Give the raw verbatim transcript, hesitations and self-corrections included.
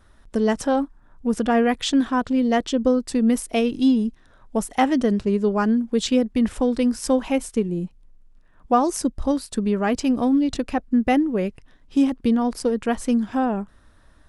The letter, with a direction hardly legible to Miss A E, was evidently the one which he had been folding so hastily. While supposed to be writing only to Captain Benwick, he had been also addressing her.